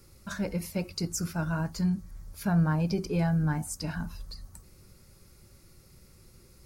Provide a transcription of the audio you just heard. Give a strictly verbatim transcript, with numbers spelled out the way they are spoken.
Schwache Effekte zu verraten, vermeidet er meisterhaft.